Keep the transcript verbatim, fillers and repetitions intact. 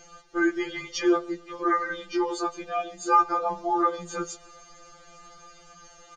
Predilige la pittura religiosa finalizzata alla moralizzazione.